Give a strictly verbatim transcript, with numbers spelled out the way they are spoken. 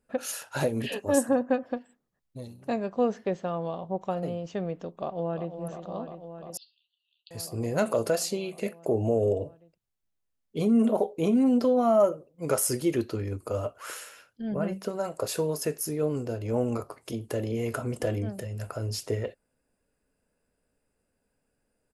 はい、見てますね。うん。なんか、康介さんは他にはい。趣味とかおありですか？ですね。なんか私結構もう、インド、インドアが過ぎるというか、うんうん。割となんか小説読んだり音楽聴いたり映画見たりうん。みたいな感じで、